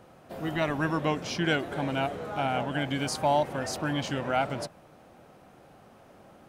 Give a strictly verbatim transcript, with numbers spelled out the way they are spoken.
We've got a riverboat shootout coming up. Uh, we're going to do this fall for a spring issue of Rapids.